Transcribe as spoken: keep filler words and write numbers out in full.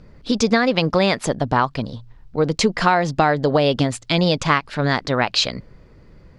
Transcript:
He did not even glance at the balcony, where the two cars barred the way against any attack from that direction.